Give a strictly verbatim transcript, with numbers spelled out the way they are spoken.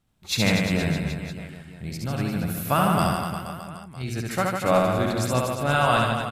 champion. And he's not even a farmer. He's a truck driver who just loves ploughing.